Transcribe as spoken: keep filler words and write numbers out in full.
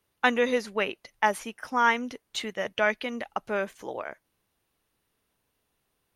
under his weight as he climbed to the darkened upper floor.